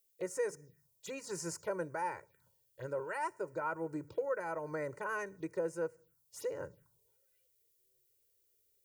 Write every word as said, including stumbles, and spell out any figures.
It says Jesus is coming back, and the wrath of God will be poured out on mankind because of sin.